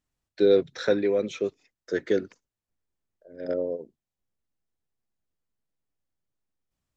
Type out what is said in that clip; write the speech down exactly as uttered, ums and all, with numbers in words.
بتخلي وان شوت كده. آه،